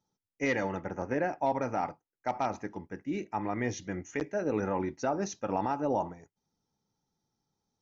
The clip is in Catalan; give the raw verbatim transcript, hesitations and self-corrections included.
Era una verdadera obra d'art, capaç de competir amb la més ben feta de les realitzades per la mà de l'home.